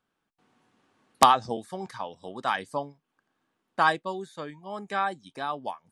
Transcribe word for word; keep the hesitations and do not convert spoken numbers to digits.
八號風球好大風，大埔瑞安街依家橫